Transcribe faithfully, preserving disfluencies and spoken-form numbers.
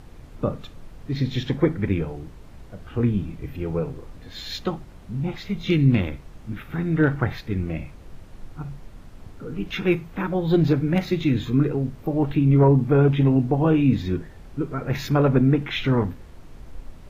But this is just a quick video, a plea if you will, to stop messaging me and friend requesting me. I've got literally thousands of messages from little fourteen year old virginal boys who look like they smell of a mixture of